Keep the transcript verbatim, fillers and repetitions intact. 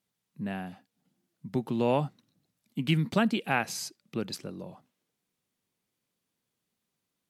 Na, book law, you give him plenty ass blood is the law.